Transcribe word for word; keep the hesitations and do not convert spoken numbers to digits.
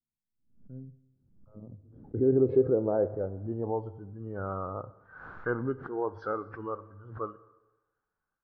مم. آه. كده كده مش هيفرق معاك، يعني الدنيا باظت، الدنيا خربت، هو سعر الدولار بالنسبة